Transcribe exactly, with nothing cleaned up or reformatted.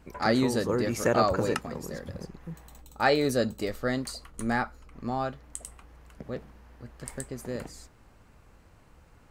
I use a different. Oh, waypoints. There it is. I use a different map mod. What? What the frick is this?